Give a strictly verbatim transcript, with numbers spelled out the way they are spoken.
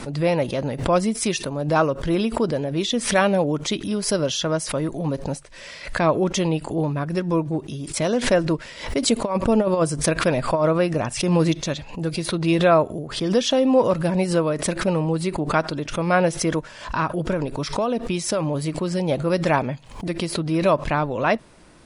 dve na jednoj poziciji, što mu je dalo priliku da na više strana uči i usavršava svoju umetnost. Kao učenik u Magdeburgu i Zellerfeldu već je komponovao za crkvene horove i gradske muzičare. Dok je studirao u Hildesheimu, organizovao je crkvenu muziku u katoličkom manastiru, a upravniku škole pisao muziku za njegove drame. Dok je studirao pravo u Leipzigu,